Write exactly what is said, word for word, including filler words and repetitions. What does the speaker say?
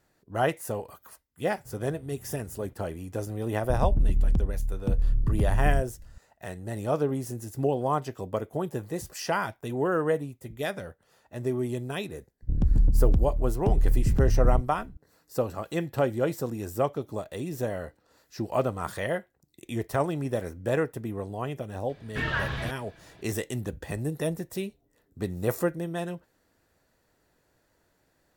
Right? So, yeah, so then it makes sense, like Tivy. He doesn't really have a helpmate like the rest of the Bria has, and many other reasons. It's more logical. But according to this shot, they were already together, and they were united. So what was wrong? Kafish Pirsha Ramban. So, Im Tivy Yoisali Azakuk La Ezer Shu Adam Acher. You're telling me that it's better to be reliant on a helpmate that now is an independent entity? Benifrit Mimenu?